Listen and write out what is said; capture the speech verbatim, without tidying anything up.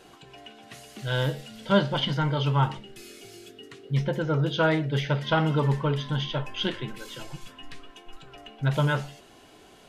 to jest właśnie zaangażowanie. Niestety zazwyczaj doświadczamy go w okolicznościach przykrych dla ciała. Natomiast